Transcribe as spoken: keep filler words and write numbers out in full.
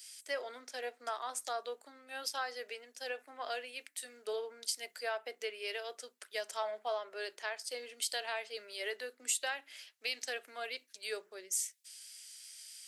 İşte onun tarafına asla dokunmuyor. Sadece benim tarafımı arayıp tüm dolabımın içine kıyafetleri yere atıp yatağımı falan böyle ters çevirmişler. Her şeyimi yere dökmüşler. Benim tarafımı arayıp gidiyor polis.